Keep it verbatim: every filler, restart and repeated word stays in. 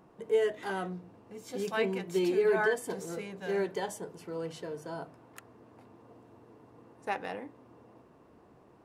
It, um, it's just like can, it's the too dark to see the... iridescence really shows up. Is that better?